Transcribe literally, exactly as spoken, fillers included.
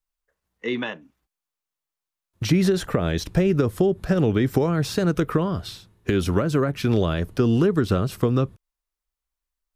Amen. Jesus Christ paid the full penalty for our sin at the cross. His resurrection life delivers us from the